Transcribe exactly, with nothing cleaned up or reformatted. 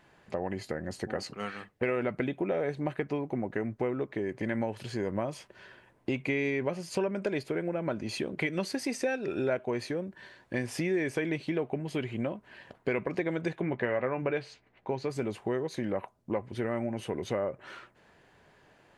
protagonista en este caso. Claro. Pero la película es más que todo como que un pueblo que tiene monstruos y demás. Y que basa solamente la historia en una maldición. Que no sé si sea la cohesión en sí de Silent Hill o cómo se originó. Pero prácticamente es como que agarraron varias cosas de los juegos y las las pusieron en uno solo. O sea,